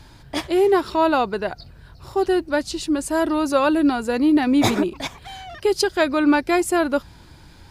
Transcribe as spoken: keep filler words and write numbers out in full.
این خال آبده، خودت به چشم سر روز حال نازنین نمیبینی که چقدر گل مکای سر دخ...